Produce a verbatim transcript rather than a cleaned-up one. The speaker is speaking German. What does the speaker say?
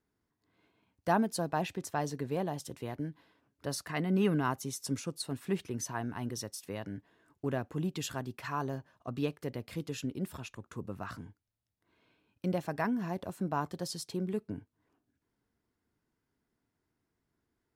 Damit soll beispielsweise gewährleistet werden, dass keine Neonazis zum Schutz von Flüchtlingsheimen eingesetzt werden oder politisch Radikale Objekte der kritischen Infrastruktur bewachen. In der Vergangenheit offenbarte das System Lücken.